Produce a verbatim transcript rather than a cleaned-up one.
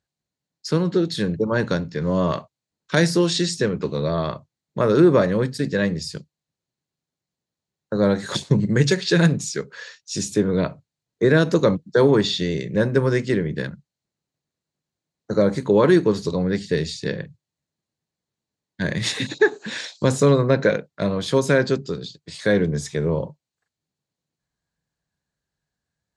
その時の出前館っていうのは、配送システムとかが、まだ Uber に追いついてないんですよ。だから結構めちゃくちゃなんですよ、システムが。エラーとかめっちゃ多いし、何でもできるみたいな。だから結構悪いこととかもできたりして、はい。まあ、そのなんか、あの、詳細はちょっと控えるんですけど、